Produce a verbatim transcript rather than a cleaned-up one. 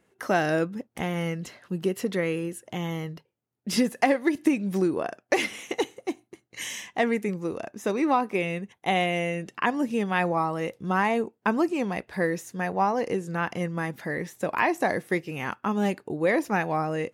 club and we get to Dre's and just everything blew up. Everything blew up. So we walk in and I'm looking at my wallet. My, I'm looking at my purse. My wallet is not in my purse. So I start freaking out. I'm like, where's my wallet?